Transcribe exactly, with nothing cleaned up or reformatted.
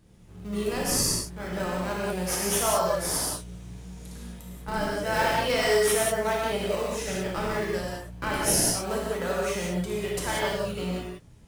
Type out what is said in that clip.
Nemus, or no, not Nemus, Enceladus. Uh, the idea is that there might be an ocean under the ice, a liquid ocean, due to tidal heating.